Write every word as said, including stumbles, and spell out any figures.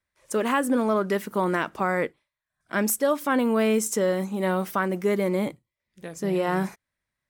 So it has been a little difficult in that part. I'm still finding ways to, you know, find the good in it. Definitely. So, yeah.